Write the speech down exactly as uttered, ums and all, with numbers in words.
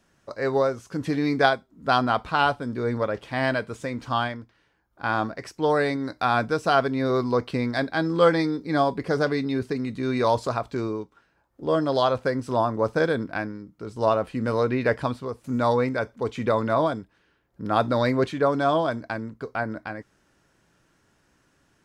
It was continuing that down that path and doing what I can at the same time, um, exploring uh, this avenue, looking and, and learning, you know, because every new thing you do, you also have to learn a lot of things along with it. And, and there's a lot of humility that comes with knowing that what you don't know and not knowing what you don't know and, and, and, and